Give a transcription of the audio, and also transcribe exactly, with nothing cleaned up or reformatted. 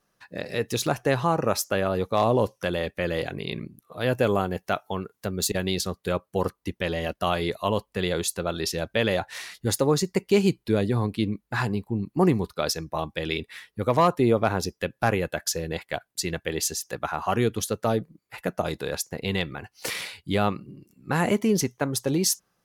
Et jos lähtee harrastajaa, joka aloittelee pelejä, niin ajatellaan, että on tämmöisiä niin sanottuja porttipelejä tai aloittelijaystävällisiä pelejä, joista voi sitten kehittyä johonkin vähän niin kuin monimutkaisempaan peliin, joka vaatii jo vähän sitten pärjätäkseen ehkä siinä pelissä sitten vähän harjoitusta tai ehkä taitoja sitten enemmän. Ja mä etin sitten tämmöistä listaa